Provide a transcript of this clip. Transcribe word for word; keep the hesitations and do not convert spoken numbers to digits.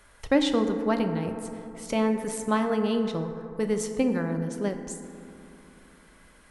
Threshold of wedding nights stands the smiling angel with his finger on his lips.